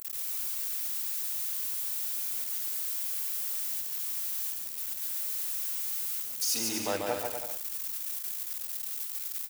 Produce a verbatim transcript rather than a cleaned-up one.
Sì, ma